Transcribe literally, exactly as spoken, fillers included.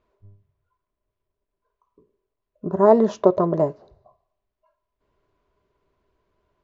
брали что там блядь